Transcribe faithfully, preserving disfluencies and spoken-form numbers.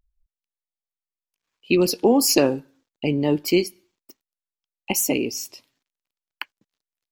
He was also a noted essayist.